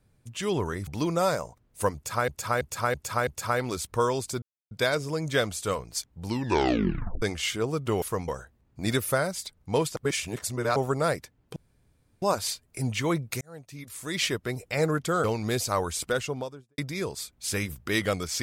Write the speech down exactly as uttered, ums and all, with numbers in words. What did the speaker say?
Jewelry, Blue Nile. From time, time, time, time, timeless pearls to dazzling gemstones. Blue Nile. Things she'll adore from her. Need it fast? Most ambitions made out overnight. Plus, enjoy guaranteed free shipping and return. Don't miss our special Mother's Day deals. Save big on the